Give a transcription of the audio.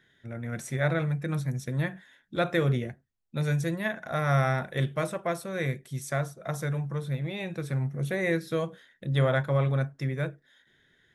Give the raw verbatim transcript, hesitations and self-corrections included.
La universidad realmente nos enseña la teoría, nos enseña ah, el paso a paso de quizás hacer un procedimiento, hacer un proceso, llevar a cabo alguna actividad,